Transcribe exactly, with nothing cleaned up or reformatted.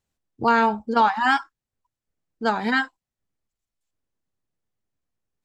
Wow, giỏi ha, giỏi ha.